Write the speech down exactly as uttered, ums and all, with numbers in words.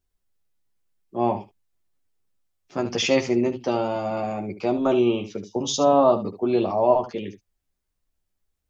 اه. فانت شايف ان انت مكمل في الفرصة بكل العوائق اللي